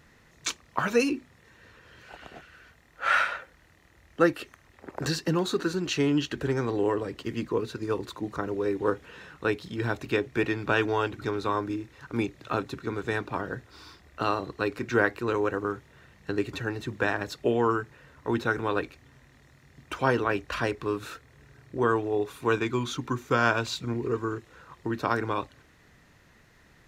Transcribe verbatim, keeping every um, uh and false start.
Are they? Like, this, and also doesn't change depending on the lore. Like, if you go to the old school kind of way where, like, you have to get bitten by one to become a zombie. I mean, uh, to become a vampire, uh, like Dracula or whatever, and they can turn into bats. Or are we talking about like Twilight type of werewolf where they go super fast and whatever? Are we talking about